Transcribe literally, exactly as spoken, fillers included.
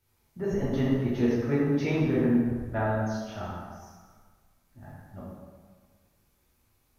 This engine features twin chain-driven balance shafts. Uh, no.